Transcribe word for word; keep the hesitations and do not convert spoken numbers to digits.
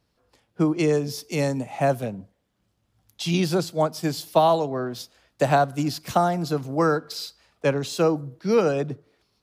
who is in heaven. Jesus wants his followers to have these kinds of works that are so good